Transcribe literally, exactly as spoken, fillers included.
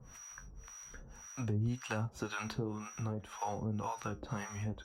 The heat lasted until nightfall, and all that time we had